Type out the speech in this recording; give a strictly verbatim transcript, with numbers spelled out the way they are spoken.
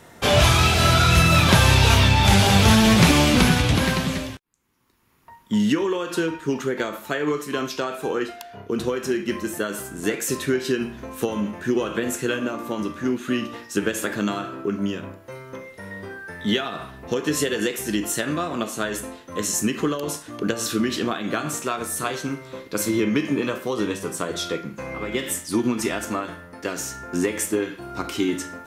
Jo Leute, PyroTracker Fireworks wieder am Start für euch und heute gibt es das sechste Türchen vom Pyro Adventskalender von The Pyro Freak, Silvesterkanal und mir. Ja, heute ist ja der sechste Dezember und das heißt, es ist Nikolaus und das ist für mich immer ein ganz klares Zeichen, dass wir hier mitten in der Vorsilvesterzeit stecken. Aber jetzt suchen wir uns hier erstmal das sechste Paket